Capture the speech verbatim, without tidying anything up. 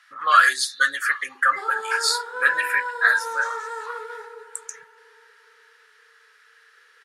employees benefiting companies benefit as well.